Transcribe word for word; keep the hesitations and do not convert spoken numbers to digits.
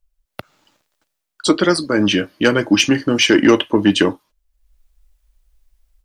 Co teraz będzie? Janek uśmiechnął się i odpowiedział.